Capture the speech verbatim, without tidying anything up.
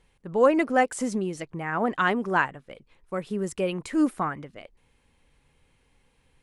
The boy neglects his music now, and I'm glad of it, for he was getting too fond of it.